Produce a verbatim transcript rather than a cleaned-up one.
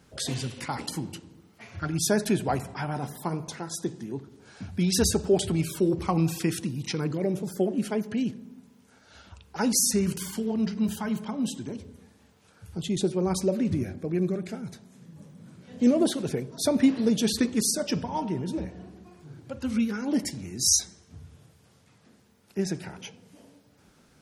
boxes of cat food. And he says to his wife, I've had a fantastic deal. These are supposed to be four pounds fifty each, and I got them for forty-five p. I saved four hundred and five pounds today. And she says, well, that's lovely, dear, but we haven't got a cat. You know the sort of thing. Some people, they just think it's such a bargain, isn't it? But the reality is, here's a catch.